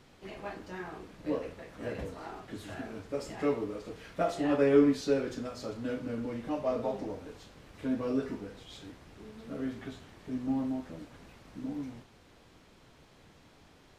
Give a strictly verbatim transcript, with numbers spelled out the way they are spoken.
And it went down really well, quickly yeah, as well. So, that's yeah. the trouble with that stuff. That's yeah. why they only serve it in that size. No, no more. You can't buy a bottle of it. You can only buy a little bit, you see. Mm-hmm. There's no reason, because you're getting more and more drunk. More and more.